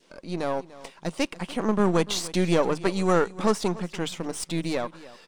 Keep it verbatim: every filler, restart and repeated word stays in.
you know, I think, I can't remember which studio it was, but you were posting pictures from a studio.